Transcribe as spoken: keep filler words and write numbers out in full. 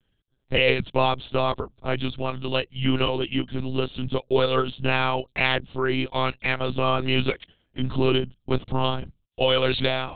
Hey, it's Bob Stauffer. I just wanted to let you know that you can listen to Oilers Now ad-free on Amazon Music, included with Prime. Oilers Now.